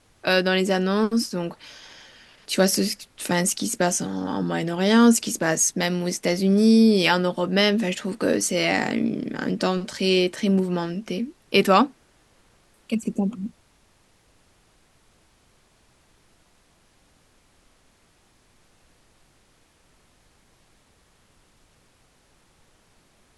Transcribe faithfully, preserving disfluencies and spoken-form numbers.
euh, dans les annonces. Donc, tu vois ce, enfin, ce qui se passe en, en Moyen-Orient, ce qui se passe même aux États-Unis et en Europe même. Enfin, je trouve que c'est un, un temps très, très mouvementé. Et toi? Qu'est-ce que t'en penses?